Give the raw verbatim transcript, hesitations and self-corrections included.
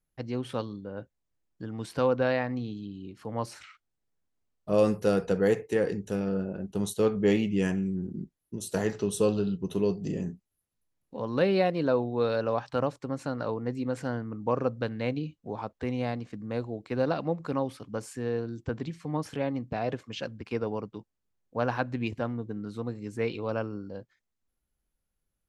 واحد يوصل للمستوى ده يعني في مصر. اه انت انت بعدت، انت انت مستواك بعيد يعني، مستحيل توصل للبطولات دي يعني. والله يعني لو لو احترفت مثلا او نادي مثلا من بره اتبناني وحطني يعني في دماغه وكده، لا ممكن اوصل. بس التدريب في مصر يعني انت عارف مش قد كده برضه، ولا حد بيهتم بالنظام الغذائي ولا ال...